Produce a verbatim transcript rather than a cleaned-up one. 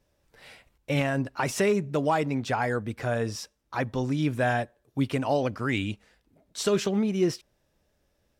And I say the widening gyre because I believe that we can all agree social media is